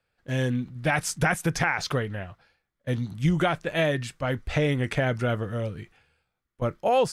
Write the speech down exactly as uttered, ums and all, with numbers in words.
And that's that's the task right now. And you got the edge by paying a cab driver early. But also,